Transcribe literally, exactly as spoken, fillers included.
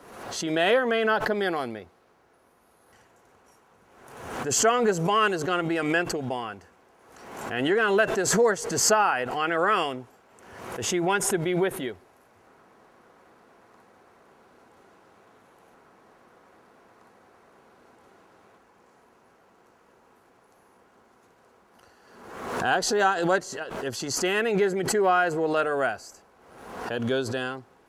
She may or may not come in on me. The strongest bond is going to be a mental bond. And you're going to let this horse decide on her own that she wants to be with you. Actually, I, what, if she's standing, gives me two eyes, we'll let her rest. Head goes down.